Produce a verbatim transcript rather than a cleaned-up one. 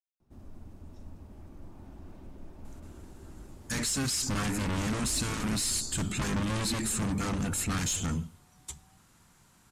Access my Vimeo service to play music from Bernhard Fleischmann.